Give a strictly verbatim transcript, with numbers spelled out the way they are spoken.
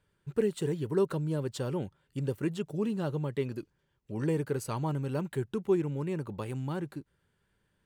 டெம்பரேச்சரை எவ்ளோ கம்மியா வச்சாலும் இந்த ஃபிரிட்ஜ் கூலிங் ஆக மாட்டேங்குது, உள்ள இருக்குற சாமானமெல்லாம் கெட்டுப் போயிருமோன்னு எனக்கு பயமா இருக்கு.